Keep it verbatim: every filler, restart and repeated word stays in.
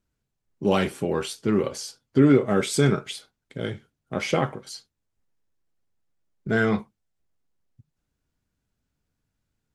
life force through us, through our centers, okay, our chakras. Now,